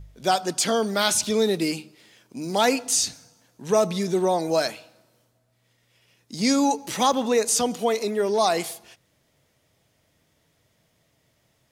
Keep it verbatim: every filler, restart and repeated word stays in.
that the term masculinity might rub you the wrong way. You probably at some point in your life